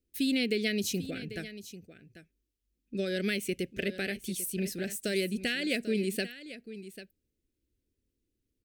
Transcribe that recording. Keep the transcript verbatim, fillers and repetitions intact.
Fine degli anni cinquanta. Voi ormai siete preparatissimi sulla storia d'Italia, quindi sapete